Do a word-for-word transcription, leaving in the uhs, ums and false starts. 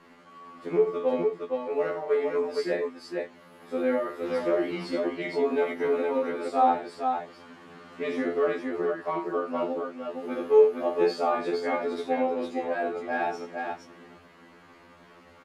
to move the ball, move the ball in whatever way you move the stick, the stick. So there are, so it's very easy for people to know driven over to the side, the sides. Here's your first, your first comfort level, level with a boat with this size, this size, this one of those you had in the past, the past.